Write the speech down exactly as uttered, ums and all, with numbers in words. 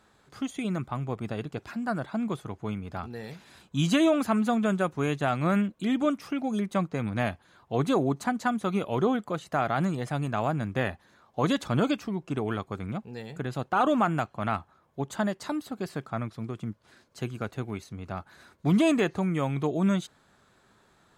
풀 수 있는 방법이다 이렇게 판단을 한 것으로 보입니다. 네. 이재용 삼성전자 부회장은 일본 출국 일정 때문에 어제 오찬 참석이 어려울 것이다라는 예상이 나왔는데 어제 저녁에 출국길에 올랐거든요. 네. 그래서 따로 만났거나 오찬에 참석했을 가능성도 지금 제기가 되고 있습니다. 문재인 대통령도 오는